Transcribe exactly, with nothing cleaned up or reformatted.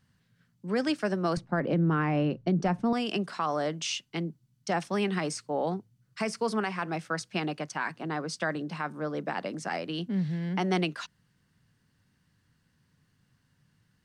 really for the most part in my, and definitely in college and definitely in high school. High school is when I had my first panic attack and I was starting to have really bad anxiety. Mm-hmm. And then in college,